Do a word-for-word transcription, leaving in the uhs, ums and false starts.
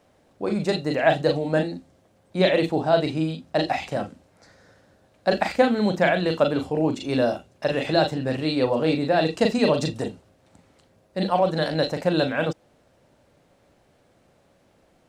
ويجدد عهده من يعرف هذه الأحكام. الأحكام المتعلقة بالخروج إلى الرحلات البرية وغير ذلك كثيرة جدا. إن أردنا أن نتكلم عنه